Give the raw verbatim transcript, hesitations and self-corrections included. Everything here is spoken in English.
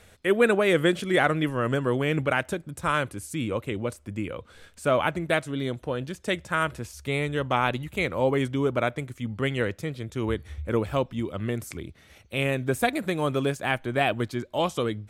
It went away eventually. I don't even remember when, but I took the time to see, okay, what's the deal? So I think that's really important. Just take time to scan your body. You can't always do it, but I think if you bring your attention to it, it'll help you immensely. And the second thing on the list after that, which is also